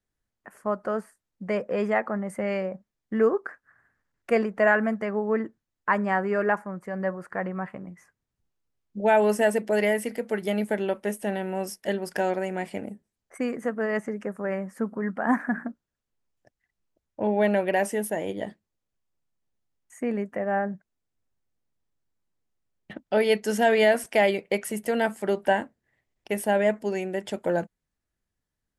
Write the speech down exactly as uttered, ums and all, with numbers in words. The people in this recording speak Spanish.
fotos de ella con ese look que literalmente Google añadió la función de buscar imágenes. Wow, o sea, se podría decir que por Jennifer López tenemos el buscador de imágenes. Sí, se podría decir que fue su culpa. O bueno, gracias a ella. Sí, literal. Oye, ¿tú sabías que hay, existe una fruta que sabe a pudín de chocolate?